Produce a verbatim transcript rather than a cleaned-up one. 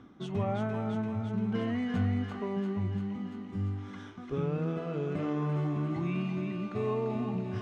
Wild and cold, but on we go.